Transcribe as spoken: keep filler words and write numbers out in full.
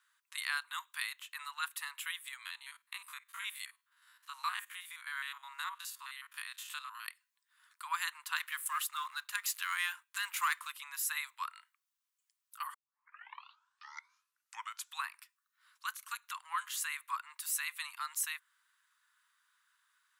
the Add Note page in the left-hand Tree View menu and click Preview. The live preview area will now display your page to the right. Go ahead and type your first note in the text area, then try clicking the Save button. But it's blank. Let's click the orange Save button to save any unsaved